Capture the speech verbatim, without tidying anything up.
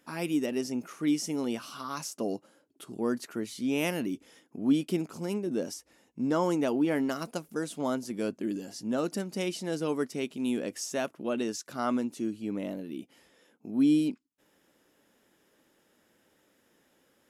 society that is increasingly hostile towards Christianity. We can cling to this, knowing that we are not the first ones to go through this. No temptation has overtaken you except what is common to humanity. We